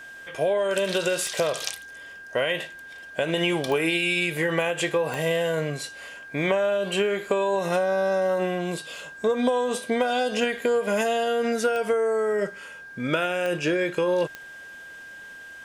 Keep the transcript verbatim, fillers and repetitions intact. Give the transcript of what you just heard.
Pour it into this cup, right? And then you wave your magical hands. Magical hands, the most magic of hands ever. Magical